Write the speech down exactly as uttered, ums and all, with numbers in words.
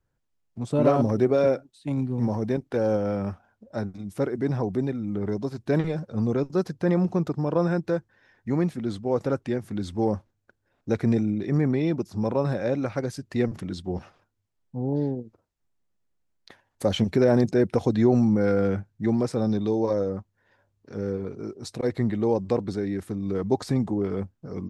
لا، مصارعة، ما هو دي كيك بقى، بوكسينج و... ما هو دي انت، الفرق بينها وبين الرياضات التانية ان الرياضات التانية ممكن تتمرنها انت يومين في الاسبوع، ثلاث ايام في الاسبوع، لكن الام ام اي بتتمرنها اقل حاجة ست ايام في الاسبوع. اوه. فعشان كده يعني انت إيه، بتاخد يوم آه، يوم مثلا اللي هو سترايكنج اللي هو الضرب زي في البوكسنج،